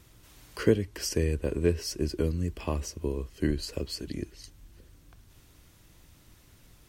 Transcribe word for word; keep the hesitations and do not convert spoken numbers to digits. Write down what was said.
Critics say that this is only possible through subsidies.